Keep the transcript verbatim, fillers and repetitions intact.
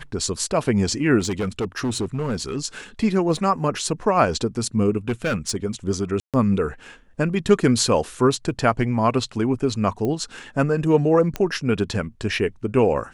practice of stuffing his ears against obtrusive noises, Tito was not much surprised at this mode of defense against visitors' thunder, and betook himself first to tapping modestly with his knuckles, and then to a more importunate attempt to shake the door.